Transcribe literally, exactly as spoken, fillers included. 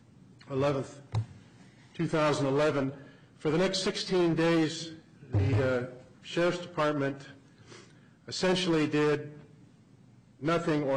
eleventh, two thousand eleven. For the next sixteen days, the uh, Sheriff's Department essentially did nothing or